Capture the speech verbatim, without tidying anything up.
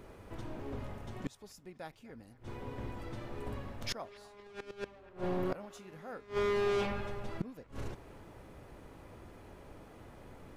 You're supposed to be back here, man. Charles, I don't want you to get hurt. Move it.